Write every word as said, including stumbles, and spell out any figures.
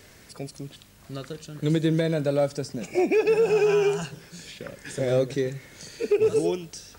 ist ganz gut. Nur mit den Männern, da läuft das nicht. Ja, okay. Wohnt